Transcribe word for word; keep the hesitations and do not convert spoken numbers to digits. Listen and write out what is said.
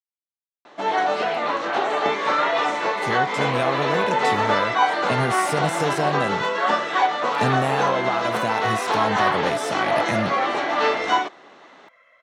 Character, and we all related to her and her cynicism, and and now a lot of that has gone by the wayside. And